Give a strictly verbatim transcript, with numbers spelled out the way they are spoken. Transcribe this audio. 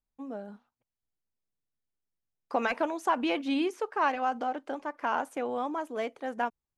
Caramba. Como é que eu não sabia disso, cara? Eu adoro tanto a Cássia, eu amo as letras da